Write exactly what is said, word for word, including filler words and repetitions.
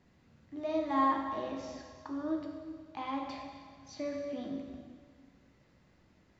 Leila is good at surfing.